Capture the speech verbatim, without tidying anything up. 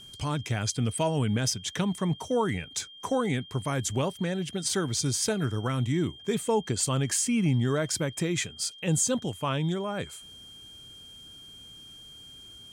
Podcast and the following message come from Corient. Corient provides wealth management services centered around you. They focus on exceeding your expectations and simplifying your life.